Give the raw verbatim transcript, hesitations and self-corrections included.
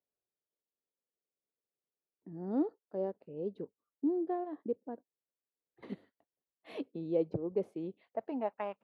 Hmm, kayak keju? Enggak lah, dipar iya juga sih, tapi nggak kayak